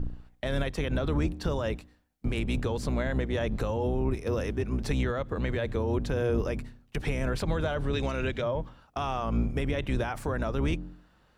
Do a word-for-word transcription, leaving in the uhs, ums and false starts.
and then I take another week to like maybe go somewhere. Maybe I go like, to Europe, or maybe I go to like Japan or somewhere that I really wanted to go. Um, maybe I do that for another week.